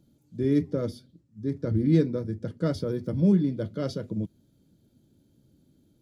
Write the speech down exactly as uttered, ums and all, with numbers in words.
de estas, de estas viviendas, de estas casas, de estas muy lindas casas, como